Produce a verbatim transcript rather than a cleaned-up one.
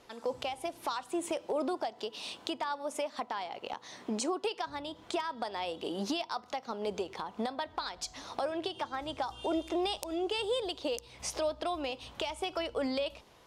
को कैसे फारसी से उर्दू करके किताबों से हटाया गया, झूठी कहानी क्या बनाई गई, ये अब तक हमने देखा। नंबर पाँच, और उनकी कहानी का उनने उनके ही लिखे स्त्रोत्रों में कैसे कोई उल्लेख